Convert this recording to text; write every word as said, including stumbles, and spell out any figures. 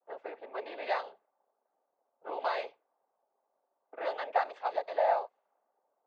หนังสือพิมพ์วันนี้หรือยังรู้ไหมเรื่องนั้นการมีข่าวใหญ่ไปแล้ว